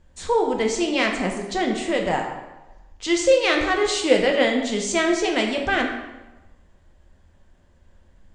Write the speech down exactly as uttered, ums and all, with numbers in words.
错误的信仰才是正确的。只信仰他的血的人只相信了一半。